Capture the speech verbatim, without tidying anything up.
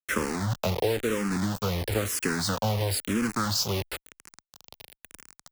and orbital maneuvering thrusters are almost universally